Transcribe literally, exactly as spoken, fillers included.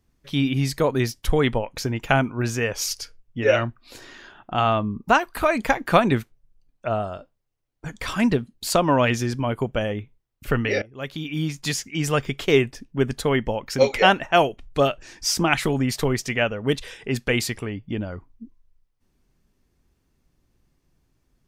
he he's got this toy box and he can't resist. You yeah. know, um, that kind kind of uh, that kind of summarizes Michael Bay for me. Yeah. Like he he's just he's like a kid with a toy box and oh, he can't yeah. help but smash all these toys together, which is basically, you know.